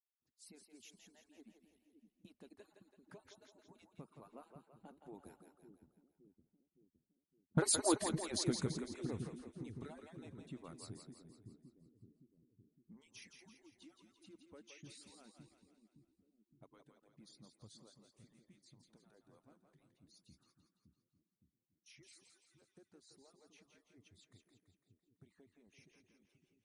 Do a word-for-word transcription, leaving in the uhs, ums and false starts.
сердечное намерение, и тогда каждому будет похвала от Бога. Рассмотрим несколько примеров неправильной мотивации. Ничего не делайте по тщеславию. Об этом написано в послании к Филиппийцам, вторая глава, третий стих. Тщеславие — это слава человеческая, приходящая от людей.